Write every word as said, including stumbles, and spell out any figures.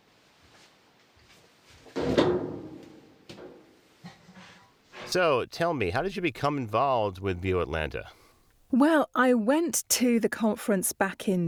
So, tell me, how did you become involved with View Atlanta? Well, I went to the conference back in